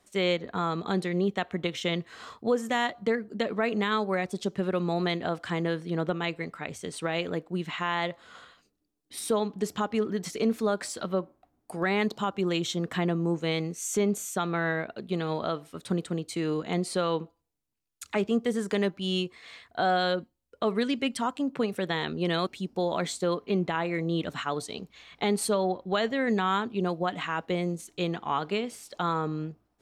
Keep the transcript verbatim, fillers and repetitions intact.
um, underneath that prediction was that there that right now we're at such a pivotal moment of kind of, you know, the migrant crisis, right? Like we've had so this popul this influx of a grand population kind of move in since summer, you know, of, of twenty twenty-two. And so I think this is going to be a a really big talking point for them. You know, people are still in dire need of housing. And so whether or not, you know, what happens in August, um,